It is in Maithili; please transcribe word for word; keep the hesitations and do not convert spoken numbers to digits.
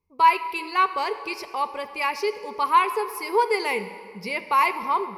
बाइक किनला पर किछु अप्रत्याशित उपहार सब सेहो देलनि जे पाबि हम